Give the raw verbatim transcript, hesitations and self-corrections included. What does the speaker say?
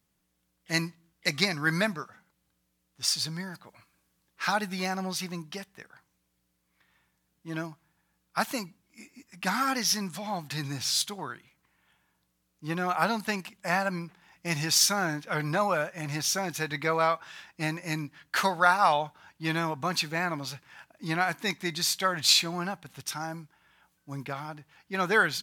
And again, remember, this is a miracle. How did the animals even get there? You know, I think God is involved in this story. You know, I don't think Adam and his sons, or Noah and his sons had to go out and, and corral, you know, a bunch of animals. You know, I think they just started showing up at the time when God, you know, there is